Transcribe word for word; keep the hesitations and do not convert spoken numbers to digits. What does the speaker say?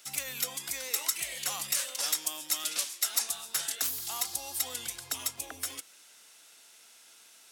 Que lo que, ah, está malo.